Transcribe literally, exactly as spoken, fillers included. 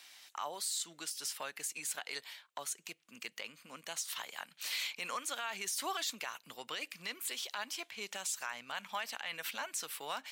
Auszuges des Volkes Israel aus Ägypten gedenken und das feiern. In unserer historischen Gartenrubrik nimmt sich Antje Peters-Reimann heute eine Pflanze vor,